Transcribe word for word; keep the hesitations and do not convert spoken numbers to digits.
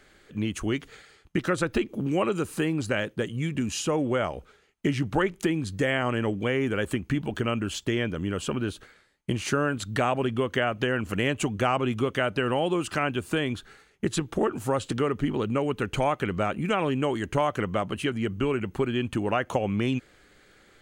each week, because I think one of the things that, that you do so well is you break things down in a way that I think people can understand them. You know, some of this insurance gobbledygook out there and financial gobbledygook out there and all those kinds of things. It's important for us to go to people that know what they're talking about. You not only know what you're talking about, but you have the ability to put it into what I call main